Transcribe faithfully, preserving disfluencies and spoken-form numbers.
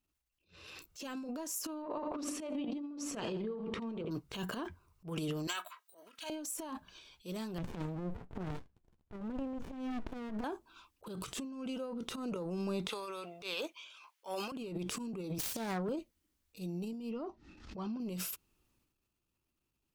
Kya mugaso okussa ebigimusa eby'obutonde mu ttaka buli lunaku obutayosa era nga kyangu okukola. Omulimisa y'akooga kwe kutunuulira obutonde obumwetoolodde omuli ebitundu ebisaawe, ennimiro wamu ne